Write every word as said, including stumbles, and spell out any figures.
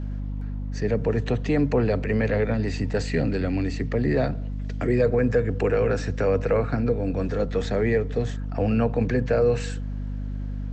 Será por estos tiempos la primera gran licitación de la municipalidad, habida cuenta que por ahora se estaba trabajando con contratos abiertos, aún no completados